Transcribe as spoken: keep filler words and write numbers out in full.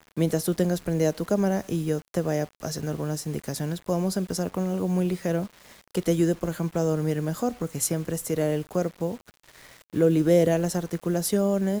mientras tú tengas prendida tu cámara y yo te vaya haciendo algunas indicaciones, podemos empezar con algo muy ligero que te ayude, por ejemplo, a dormir mejor, porque siempre estirar el cuerpo lo libera las articulaciones